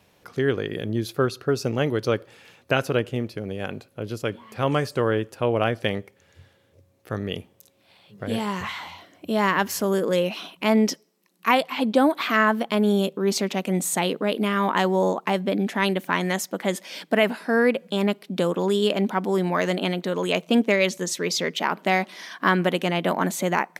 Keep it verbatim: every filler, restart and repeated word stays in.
clearly and use first person language. Like that's what I came to in the end. I was just like, tell my story, tell what I think from me. Right? Yeah. Yeah, absolutely. And I, I don't have any research I can cite right now. I will, I've been trying to find this because, but I've heard anecdotally, and probably more than anecdotally, I think there is this research out there. Um, but again, I don't want to say that